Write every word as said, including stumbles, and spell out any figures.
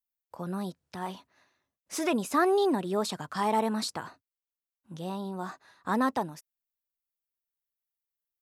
この一帯すでにさんにんの利用者が変えられました。原因はあなたの